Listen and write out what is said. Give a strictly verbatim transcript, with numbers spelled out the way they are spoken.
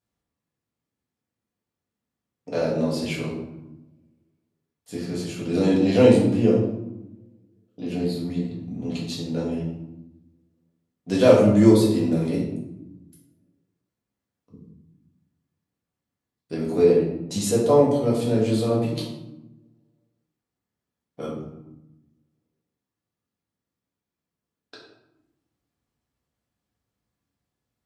Ah non, c'est chaud. C'est que c'est chaud. Les gens, les gens, ils oublient, hein. Les gens, ils oublient. Donc, c'est une dinguerie. Déjà, Rubio, c'était une dinguerie. Il y avait quoi? Il y avait dix-sept ans, première finale des Jeux Olympiques. Euh,